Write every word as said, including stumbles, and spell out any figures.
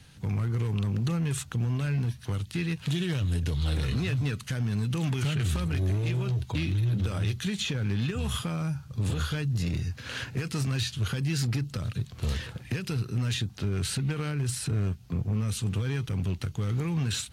В том огромном доме, в коммунальной квартире. Деревянный дом, наверное. Нет, нет, каменный дом, бывшая каменный. фабрика. О, и вот, и, да, и кричали: Леха, выходи. Это значит, выходи с гитарой. Так. Это, значит, собирались у нас во дворе, там был такой огромный